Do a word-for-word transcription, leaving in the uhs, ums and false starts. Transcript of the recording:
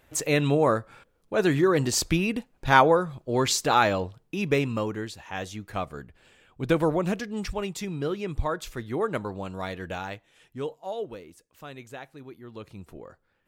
and more. Whether you're into speed, power, or style, eBay Motors has you covered. With over one hundred twenty-two million parts for your number one ride or die, you'll always find exactly what you're looking for.